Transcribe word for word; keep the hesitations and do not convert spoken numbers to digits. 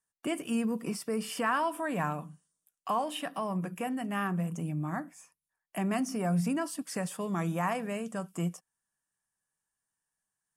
Dit e-book is speciaal voor jou. Als je al een bekende naam bent in je markt en mensen jou zien als succesvol, maar jij weet dat dit